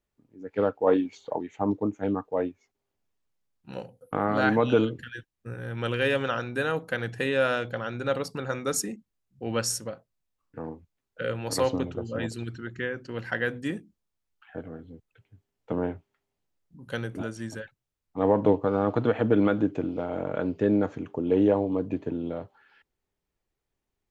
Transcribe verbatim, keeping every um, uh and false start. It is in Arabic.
يذاكرها كويس أو يفهم يكون فاهمها كويس. م- آه، لا احنا المواد ال... كانت ملغية من عندنا، وكانت هي كان عندنا الرسم الهندسي وبس بقى. آه، آه، الرسم مساقط الهندسي برضه وايزومتريكات والحاجات دي، حلو يا زلمة. تمام. وكانت لا، لذيذة. أنا برضه كان- أنا كنت بحب مادة الأنتنة في الكلية، ومادة